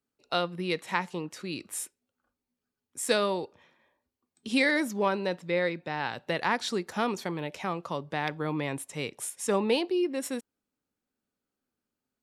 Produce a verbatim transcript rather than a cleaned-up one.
of the attacking tweets. So here's one that's very bad that actually comes from an account called Bad Romance Takes. So maybe this is